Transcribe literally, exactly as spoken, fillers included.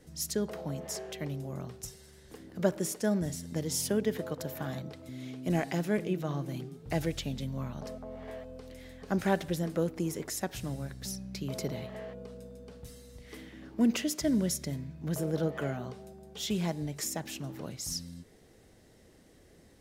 still points turning worlds, about the stillness that is so difficult to find in our ever-evolving, ever-changing world. I'm proud to present both these exceptional works to you today. When Tristan Whiston was a little girl, she had an exceptional voice.